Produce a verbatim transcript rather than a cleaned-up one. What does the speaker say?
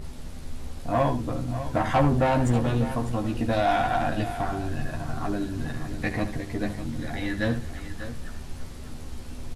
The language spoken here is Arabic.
اه ب- بحاول بقى انزل بقى الفترة دي كده، الف على على الدكاترة كده في العيادات.